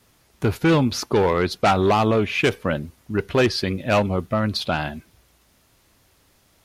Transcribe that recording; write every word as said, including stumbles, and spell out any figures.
The film score is by Lalo Schifrin, replacing Elmer Bernstein.